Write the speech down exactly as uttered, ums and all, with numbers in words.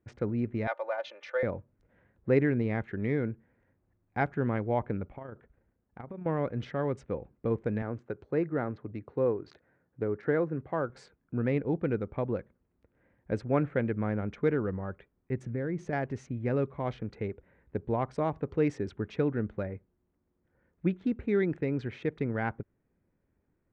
to leave the Appalachian Trail. Later in the afternoon, after my walk in the park, Albemarle and Charlottesville both announced that playgrounds would be closed, though trails and parks remain open to the public. As one friend of mine on Twitter remarked, it's very sad to see yellow caution tape that blocks off the places where children play. We keep hearing things are shifting rapidly.